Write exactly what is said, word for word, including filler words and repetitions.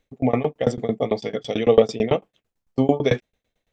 humano, casi cuenta, no sé, o sea, yo lo veo así, ¿no? Tú